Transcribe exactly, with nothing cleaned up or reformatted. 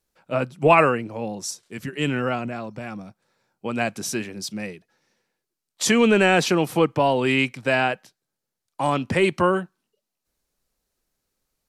uh, watering holes if you're in and around Alabama when that decision is made. Two in the National Football League that on paper